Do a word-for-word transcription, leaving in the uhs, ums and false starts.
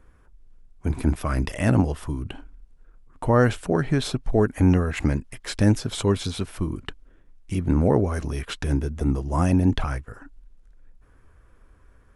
when confined to animal food, requires for his support and nourishment extensive sources of food, even more widely extended than the lion and tiger.